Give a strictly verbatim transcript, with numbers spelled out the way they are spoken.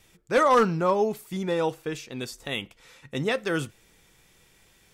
There are no female fish in this tank, and yet there's